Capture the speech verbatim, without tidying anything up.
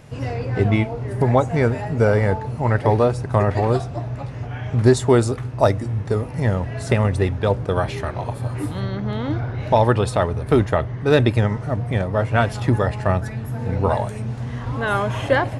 It'd be, from what you know, the you know, owner told us, the owner told us, this was like the you know sandwich they built the restaurant off of. Mm-hmm. Well, originally started with a food truck, but then became a, you know restaurant. Now it's two restaurants and growing. Now, Chef